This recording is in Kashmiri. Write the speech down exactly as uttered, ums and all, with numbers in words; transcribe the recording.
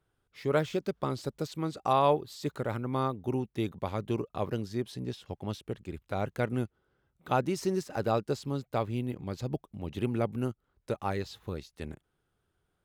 شُراہ شیتھ تہٕ پنژستَتھس منٛز آو سکھ رہنما گرو تیغ بہادر اورنگزیب سٕنٛدِس حُکمس پٮ۪ٹھ گرفتار کرنہٕ، قادی سٕنٛدِس عدالتس منٛز توہین مذہبُک مجرم لبنہٕ، تہٕ آیس پھٲنٛسۍ دِنہٕ۔